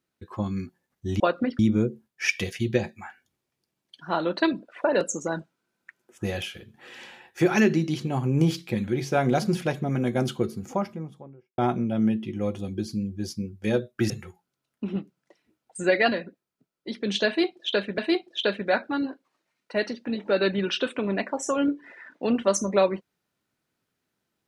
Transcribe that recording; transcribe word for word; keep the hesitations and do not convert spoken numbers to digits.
Willkommen, Freut mich. liebe Steffi Bergmann. Hallo Tim, Freude zu sein. Sehr schön. Für alle, die dich noch nicht kennen, würde ich sagen, lass uns vielleicht mal mit einer ganz kurzen Vorstellungsrunde starten, damit die Leute so ein bisschen wissen, wer bist du? Sehr gerne. Ich bin Steffi, Steffi Beffi, Steffi Bergmann. Tätig bin ich bei der Lidl Stiftung in Neckarsulm. Und was man, glaube ich,